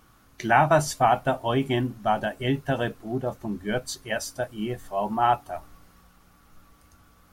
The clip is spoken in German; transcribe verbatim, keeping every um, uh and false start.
Klaras Vater Eugen war der ältere Bruder von Götz' erster Ehefrau Martha.